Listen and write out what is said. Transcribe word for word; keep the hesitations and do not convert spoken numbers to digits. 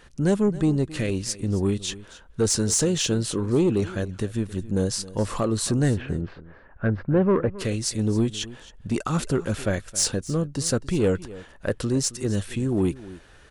never been a case in which the sensations really had the vividness of hallucinations, and never a case in which the after effects had not disappeared at least in a few weeks.